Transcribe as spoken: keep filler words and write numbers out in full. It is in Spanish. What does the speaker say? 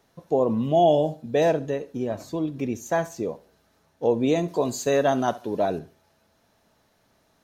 por moho verde y azul grisáceo, o bien con cera natural.